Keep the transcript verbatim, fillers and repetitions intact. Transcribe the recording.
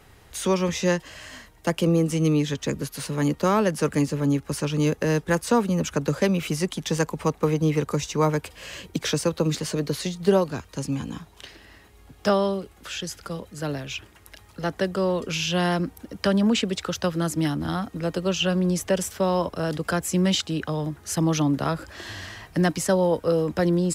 Złożą się takie między innymi rzeczy jak dostosowanie toalet, zorganizowanie i wyposażenie e, pracowni, na przykład do chemii, fizyki, czy zakup odpowiedniej wielkości ławek i krzeseł. To myślę sobie dosyć droga ta zmiana. To wszystko zależy. Dlatego, że to nie musi być kosztowna zmiana, dlatego, że Ministerstwo Edukacji myśli o samorządach. Napisało, pani minister